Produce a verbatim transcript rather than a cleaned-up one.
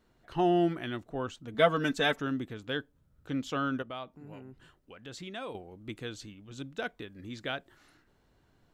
home, and of course the government's after him because they're concerned about, mm-hmm. well, what does he know? Because he was abducted, and he's got